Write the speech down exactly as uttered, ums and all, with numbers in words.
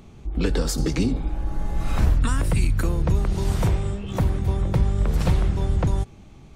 Let us begin. My feet go boom, boom, boom.